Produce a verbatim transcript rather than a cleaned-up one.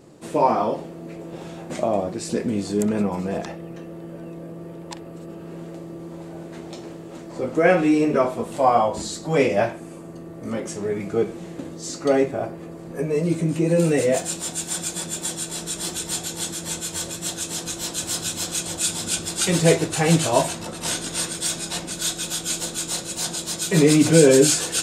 file. Oh, just let me zoom in on that. So I've ground the end off a file square. It makes a really good scraper, and then you can get in there and take the paint off, and any burrs